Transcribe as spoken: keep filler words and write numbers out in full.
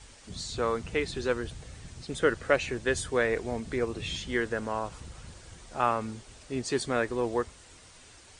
So in case there's ever some sort of pressure this way, it won't be able to shear them off. Um, you can see it's my like a little work